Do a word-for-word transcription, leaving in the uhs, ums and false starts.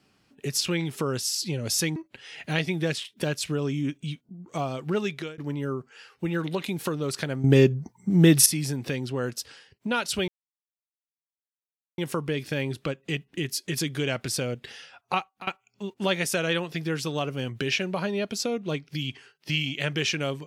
It's swinging for a, you know, a single. And I think that's, that's really, uh, really good when you're, when you're looking for those kind of mid, mid season things where it's not swinging for big things, but it it's, it's a good episode. I, I, like I said, I don't think there's a lot of ambition behind the episode, like the, the ambition of